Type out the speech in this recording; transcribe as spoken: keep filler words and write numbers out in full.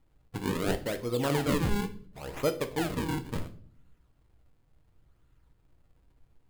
Walk back with the money, baby. I set the food.